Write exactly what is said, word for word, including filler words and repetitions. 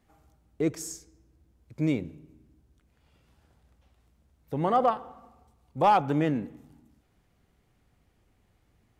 اكس اتنين، ثم نضع بعض من